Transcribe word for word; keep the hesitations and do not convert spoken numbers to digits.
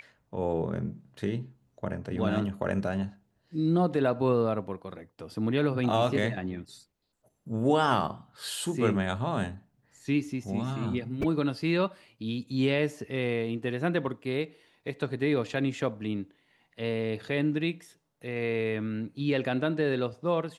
O, en- sí, cuarenta y un años, Bueno, cuarenta años. no te la puedo dar por correcto. Se murió a los Ah, ok. veintisiete años. Wow, súper Sí, mega joven. sí, sí, sí, sí. Y es Wow. muy conocido y, y es eh, interesante porque estos que te digo, Janis Joplin, eh, Hendrix eh, y el cantante de los Doors,